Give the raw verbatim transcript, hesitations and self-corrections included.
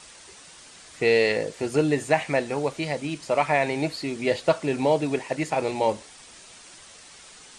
في في ظل الزحمة اللي هو فيها دي بصراحة، يعني نفسي بيشتاق للماضي والحديث عن الماضي.